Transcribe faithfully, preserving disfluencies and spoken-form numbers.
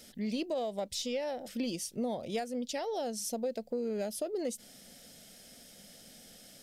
либо вообще флис. Но я замечала за собой такую особенность.